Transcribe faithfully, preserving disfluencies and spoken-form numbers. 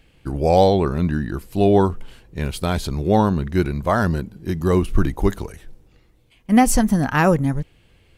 your wall or under your floor, and it's nice and warm and good environment, it grows pretty quickly. And that's something that I would never